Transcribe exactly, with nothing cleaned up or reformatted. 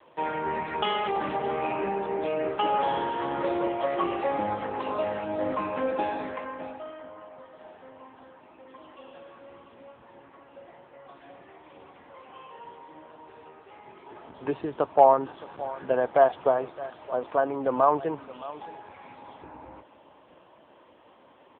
This is the pond that I passed by while climbing the mountain.